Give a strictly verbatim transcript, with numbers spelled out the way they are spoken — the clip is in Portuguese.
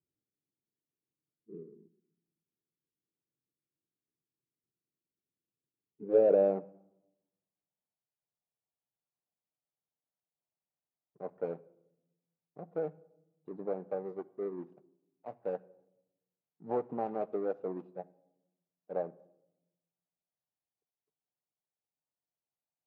Vera. Ok. Ok. Tudo bem, estava a ver a tua lista. Ok. Vou tomar nota dessa lista. Pronto.